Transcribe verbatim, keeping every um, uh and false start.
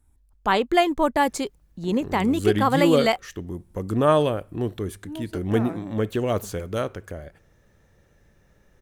பைப்லைன் போட்டாச்சு, இனி தண்ணிக்கு கவலை இல்ல. чтобы погнала, ну, то есть какие-то мотивация, да, такая.